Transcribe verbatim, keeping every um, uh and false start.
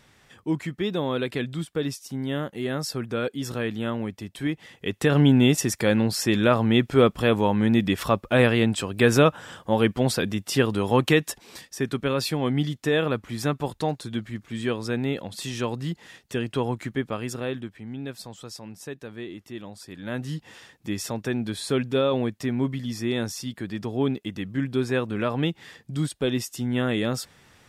occupée dans laquelle douze Palestiniens et un soldat israélien ont été tués, est terminée. C'est ce qu'a annoncé l'armée peu après avoir mené des frappes aériennes sur Gaza en réponse à des tirs de roquettes. Cette opération militaire, la plus importante depuis plusieurs années en Cisjordanie, territoire occupé par Israël depuis mille neuf cent soixante-sept, avait été lancée lundi. Des centaines de soldats ont été mobilisés ainsi que des drones et des bulldozers de l'armée. douze Palestiniens et un